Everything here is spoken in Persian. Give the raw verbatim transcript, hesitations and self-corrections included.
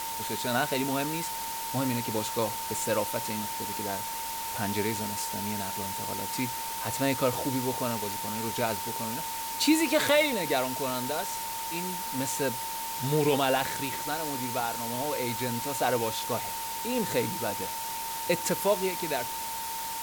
باشگاه نه خیلی مهم نیست، مهم اینه که باشگاه به صرافت این افتاده که در پنجره زمستانی نقل و انتقالاتی حتما یه کار خوبی بکنه، بازیکنان رو جذب بکنه. اینا چیزی که خیلی نگران کننده است این مثل مور و ملخ ریختن مدیر برنامه‌ها و ایجنت‌ها سر باشگاهه. این خیلی بده. اتفاقیه که در